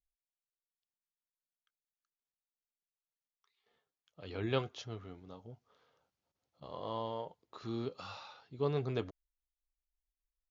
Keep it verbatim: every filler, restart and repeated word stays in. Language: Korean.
아, 연령층을 불문하고? 어, 그, 아, 이거는 근데